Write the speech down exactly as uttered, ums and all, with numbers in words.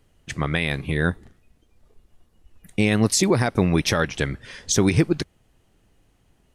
my man here. And let's see what happened when we charged him. So we hit with the